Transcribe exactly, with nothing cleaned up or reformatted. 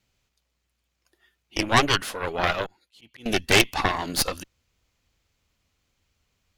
He wandered for a while, keeping the date palms of the